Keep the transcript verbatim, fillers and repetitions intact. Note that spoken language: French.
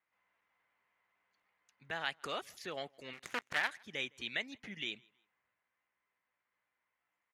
Barakov se rend compte trop tard qu'il a été manipulé.